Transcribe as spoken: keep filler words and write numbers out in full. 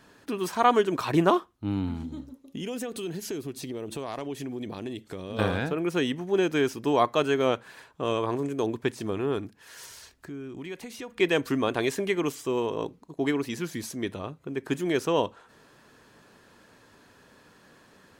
또 사람을 좀 가리나? 음. 이런 생각도 좀 했어요. 솔직히 말하면 저 알아보시는 분이 많으니까. 네. 저는 그래서 이 부분에 대해서도 아까 제가 어, 방송 중도 언급했지만은 그 우리가 택시업계에 대한 불만 당연히 승객으로서 고객으로서 있을 수 있습니다. 근데 그 중에서